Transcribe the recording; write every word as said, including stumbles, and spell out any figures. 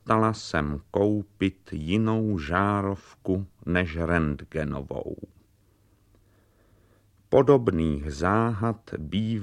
Dostala jsem koupit jinou žárovku než rentgenovou. Podobných záhad bývá